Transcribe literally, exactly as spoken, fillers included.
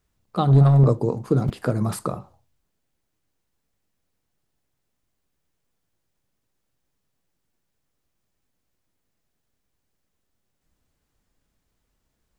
感じの音楽を普段聞かれますか？